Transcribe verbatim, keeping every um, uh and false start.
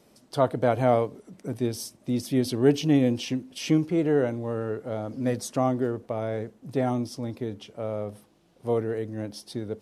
talk about how this, these views originated in Schumpeter and were uh, made stronger by Downes' linkage of voter ignorance to the